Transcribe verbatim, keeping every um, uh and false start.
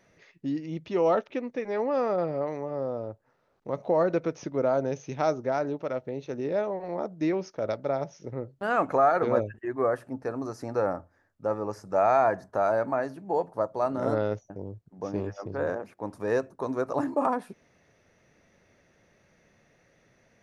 E, e pior porque não tem nenhuma uma, uma corda pra te segurar, né? Se rasgar ali o parapente ali é um adeus, cara. Abraço. Não, claro, Sei mas lá. eu digo, eu acho que em termos assim da, da velocidade, tá, é mais de boa, porque vai planando. Ah, sim. O bungee Sim, jump sim. é, quando vê, quando vê, tá lá embaixo.